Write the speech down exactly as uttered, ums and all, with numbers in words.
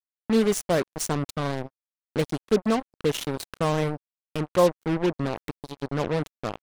Neither spoke for some time. Letty could not, because she was crying, and Godfrey would not, because he did not want to cry.